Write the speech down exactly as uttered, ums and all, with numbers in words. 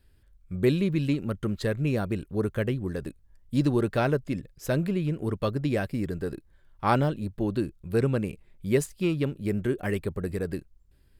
Belleville மற்றும் சர்னியாவில் ஒரு கடை உள்ளது, இது ஒரு காலத்தில் சங்கிலியின் ஒரு பகுதியாக இருந்தது, ஆனால் இப்போது வெறுமனே எஸ்ஏஎம் என்று அழைக்கப்படுகிறது.